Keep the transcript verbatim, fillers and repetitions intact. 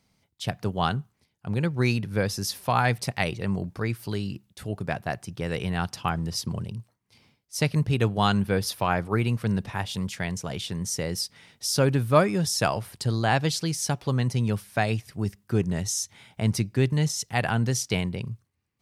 chapter one. I'm going to read verses five to eight, and we'll briefly talk about that together in our time this morning. Second Peter one, verse five, reading from the Passion Translation, says, "So devote yourself to lavishly supplementing your faith with goodness, and to goodness add understanding.